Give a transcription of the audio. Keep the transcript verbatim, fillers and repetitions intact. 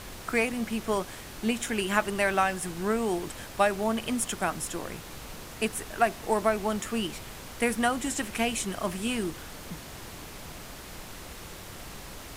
creating people literally having their lives ruled by one Instagram story. It's like, or by one tweet. There's no justification of you